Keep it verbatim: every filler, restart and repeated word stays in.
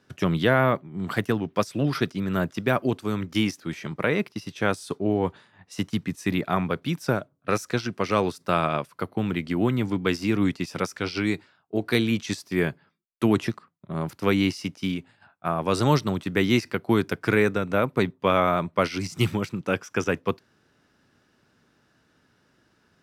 Артём, я, м, хотел бы послушать именно от тебя о твоем действующем проекте сейчас, о сети пиццерий "Амба Пицца". Расскажи, пожалуйста, в каком регионе вы базируетесь, расскажи о количестве точек, э, в твоей сети. А, возможно, у тебя есть какое-то кредо, да, по по по жизни, можно так сказать, под